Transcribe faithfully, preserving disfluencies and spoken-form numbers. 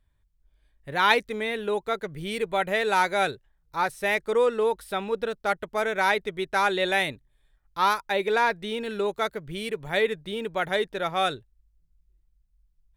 रातिमे लोकक भीड़ बढ़य लागल आ सैकड़ों लोक समुद्र तटपर राति बिता लेलनि, आ अगिला दिन लोकक भीड़ भरि दिन बढ़ैत रहल।